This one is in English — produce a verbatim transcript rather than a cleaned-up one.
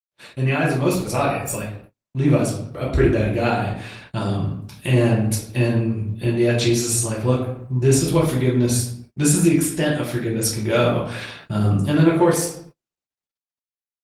in the eyes of most of his audience, like Levi's a pretty bad guy. Um, and, and, and yet Jesus is like, look, this is what forgiveness, this is the extent of forgiveness can go. Um, and then of course,